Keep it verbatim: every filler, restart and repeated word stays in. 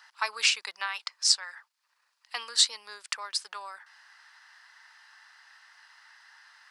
I wish you good night, sir. And Lucien moved towards the door.